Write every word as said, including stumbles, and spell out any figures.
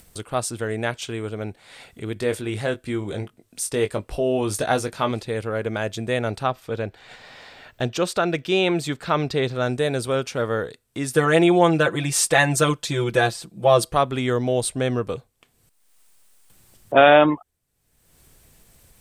across it very naturally with him, and it would definitely help you and stay composed as a commentator, I'd imagine, then on top of it. And and just on the games you've commentated on then as well, Trevor, is there anyone that really stands out to you that was probably your most memorable? Um,